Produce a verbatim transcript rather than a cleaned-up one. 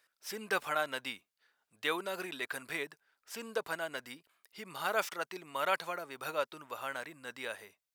सिंदफणा नदी. देवनागरी लेखनभेद: सिंदफना नदी ही महाराष्ट्रातील मराठवाडा विभागातून वाहणारी नदी आहे.